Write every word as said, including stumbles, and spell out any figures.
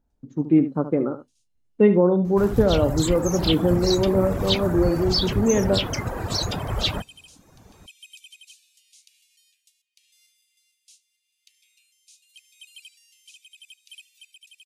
ছুটি থাকে না। তাই গরম পড়েছে আর অফিসে অতটা প্রেশার নেই বলে হয়তো আমরা দু একদিন ছুটি নিয়ে একটা